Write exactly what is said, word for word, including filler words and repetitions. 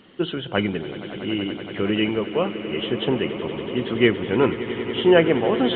뜻 속에서 발견되는 겁니다. 이 교리적인 것과 실천적인 부분, 이 두 개의 구조는 신약의 모든